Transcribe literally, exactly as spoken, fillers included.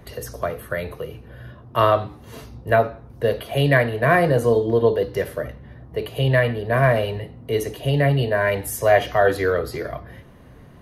scientist, quite frankly. Um, now, the K ninety-nine is a little bit different. The K ninety-nine is a K ninety-nine slash R zero zero.